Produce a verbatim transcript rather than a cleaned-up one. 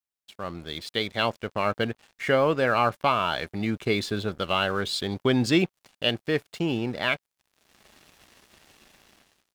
from the State Health Department show there are five new cases of the virus in Quincy and fifteen active